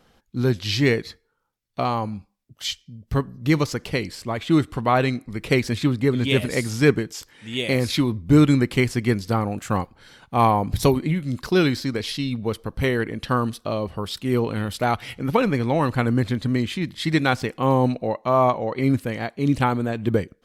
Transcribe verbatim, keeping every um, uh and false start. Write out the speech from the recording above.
legit um, give us a case. Like she was providing the case and she was giving us yes. different exhibits yes. and she was building the case against Donald Trump. Um, so you can clearly see that she was prepared in terms of her skill and her style. And the funny thing is, Lauren kind of mentioned to me, she she did not say um or uh or anything at any time in that debate.